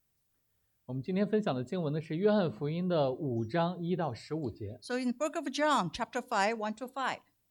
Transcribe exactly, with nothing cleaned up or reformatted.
我们今天分享的经文呢是约翰福音的五章一到十五节。So in the book of John, chapter five, one to five.